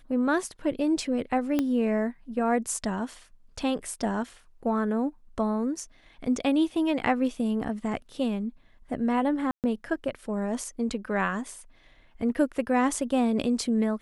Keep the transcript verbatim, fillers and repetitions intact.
We must put into it every year yard stuff, tank stuff, guano, bones, and anything and everything of that kin, that Madam How may cook it for us into grass, and cook the grass again into milk